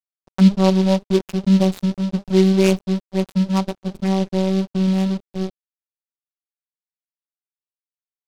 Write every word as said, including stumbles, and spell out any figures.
Ontario featured investment into three races, which inhabit the territory of the United States.